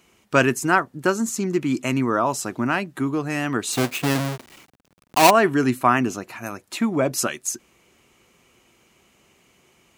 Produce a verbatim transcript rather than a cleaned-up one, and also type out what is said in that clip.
but it's not, doesn't seem to be anywhere else. Like when I Google him or search him, all I really find is like kind of like two websites.